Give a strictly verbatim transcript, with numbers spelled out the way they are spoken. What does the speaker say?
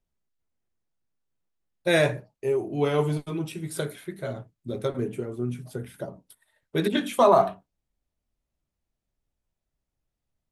É, eu- o Elvis eu não tive que sacrificar. Exatamente, o Elvis eu não tive que sacrificar. Mas deixa eu te falar.